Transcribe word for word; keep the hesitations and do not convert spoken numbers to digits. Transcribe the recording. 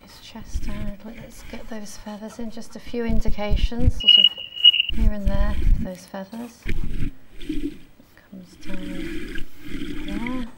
His chest down. Let's get those feathers in. Just a few indications, sort of here and there, of those feathers. It comes down there.